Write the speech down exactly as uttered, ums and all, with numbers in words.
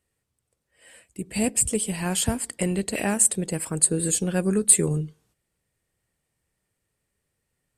Die päpstliche Herrschaft endete erst mit der Französischen Revolution.